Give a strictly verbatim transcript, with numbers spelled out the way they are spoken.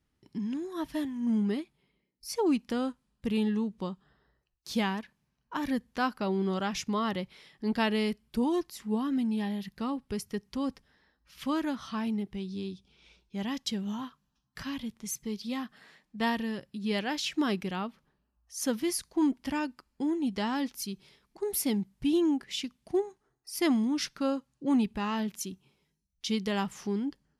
Nu avea nume? Se uită prin lupă. Chiar arăta ca un oraș mare, în care toți oamenii alergau peste tot, fără haine pe ei. Era ceva care te speria, dar era și mai grav să vezi cum trag unii de alții, cum se împing și cum se mușcă unii pe alții. Cei de la fund